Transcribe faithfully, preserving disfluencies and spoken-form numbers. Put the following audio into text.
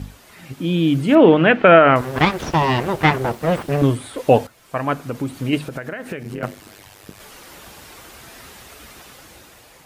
И делал он это раньше, ну, как бы, плюс-минус ок. Формат, допустим, есть фотография, где